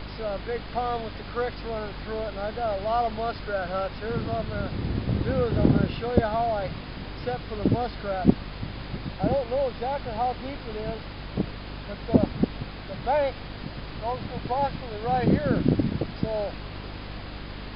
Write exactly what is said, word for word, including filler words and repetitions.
It's a big pond with the creeks running through it, and I got a lot of muskrat huts. Here's what I'm going to do is I'm going to show you how I set for the muskrat. I don't know exactly how deep it is, but the, the bank goes approximately right here. So